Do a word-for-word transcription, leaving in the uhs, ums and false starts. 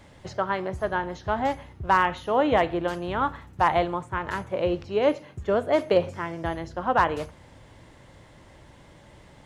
دانشگاه‌هایی مثل دانشگاه ورشو یا یلونیا و علم و صنعت ای جی اچ جزء بهترین دانشگاه‌ها برای